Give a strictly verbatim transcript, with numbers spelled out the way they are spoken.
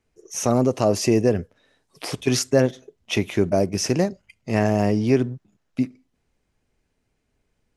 Sana da tavsiye ederim. Futuristler çekiyor belgeseli. Ee, yir, bi-